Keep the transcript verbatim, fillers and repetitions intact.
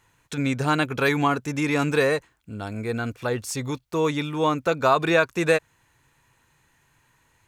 ಇಷ್ಟ್ ನಿಧಾನಕ್ ಡ್ರೈವ್ ಮಾಡ್ತಿದೀರಿ ಅಂದ್ರೆ ನಂಗೆ ನನ್ ಫ್ಲೈಟ್ ಸಿಗುತ್ತೋ ಇಲ್ವೋ ಅಂತ ಗಾಬ್ರಿ ಆಗ್ತಿದೆ.